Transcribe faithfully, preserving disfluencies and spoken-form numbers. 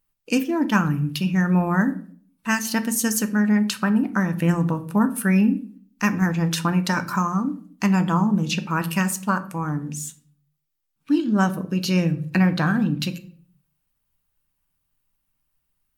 If you're dying to hear more, past episodes of Murder in twenty are available for free at murder in twenty dot com and on all major podcast platforms. We love what we do and are dying to